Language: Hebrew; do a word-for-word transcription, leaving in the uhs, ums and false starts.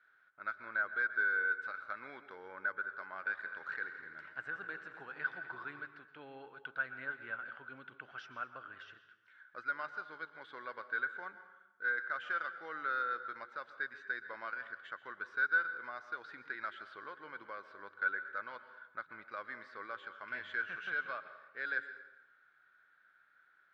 אנחנו נאבד צרכנות או נאבד את המערכת או חלק ממנה. אז איך זה בעצם קורה? איך אוגרים את, אותו, את אותה אנרגיה? איך אוגרים את אותו חשמל ברשת? אז למעשה זה עובד כמו סוללה בטלפון. כאשר הכל במצב סטדי סטייט במערכת, כשהכל בסדר, למעשה עושים טעינה של סוללות, לא מדובר על סוללות כאלה קטנות, אנחנו מתלהבים מסוללה של חמש, שש או שבע אלף.